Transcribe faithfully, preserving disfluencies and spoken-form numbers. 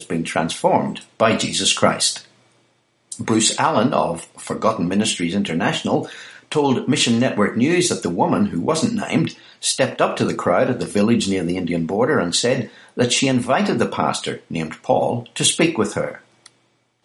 been transformed by Jesus Christ. Bruce Allen of Forgotten Ministries International told Mission Network News that the woman, who wasn't named, stepped up to the crowd at the village near the Indian border and said that she invited the pastor, named Paul, to speak with her.